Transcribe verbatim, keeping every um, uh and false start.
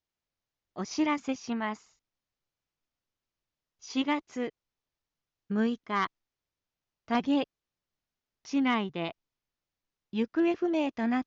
お知らせします。しがつむいか、多下市内で行方不明となっ